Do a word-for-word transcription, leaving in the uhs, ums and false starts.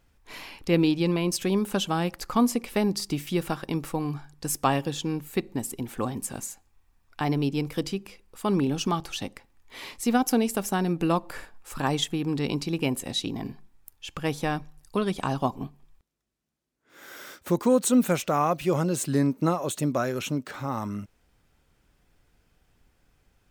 Der Medien-Mainstream verschweigt konsequent die Vierfachimpfung des bayerischen Fitness-Influencers. Eine Medienkritik von Miloš Martušek. Sie war zunächst auf seinem Blog Freischwebende Intelligenz erschienen. Sprecher Ulrich Alroggen. Vor kurzem verstarb Johannes Lindner aus dem bayerischen Cham.